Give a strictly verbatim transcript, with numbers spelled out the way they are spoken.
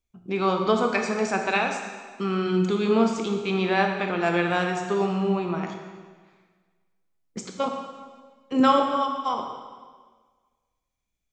Digo, dos ocasiones atrás, mm, tuvimos intimidad, pero la verdad estuvo muy mal. Estuvo, no,